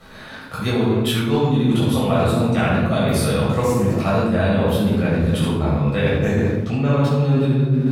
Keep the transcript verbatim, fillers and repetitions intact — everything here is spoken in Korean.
그게 뭐 즐거운 일이고 적성맞아서 하는 게 아닐 거 아니겠어요. 그렇습니다. 다른 대안이 없으니까 이렇게 그쪽으로 간 건데 네. 동남아 청년들이